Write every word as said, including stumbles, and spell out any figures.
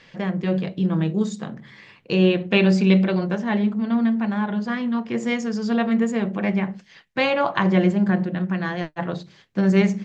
de Antioquia y no me gustan. Eh, pero si le preguntas a alguien como no, una empanada de arroz, ay, no, ¿qué es eso? Eso solamente se ve por allá. Pero allá les encanta una empanada de arroz. Entonces,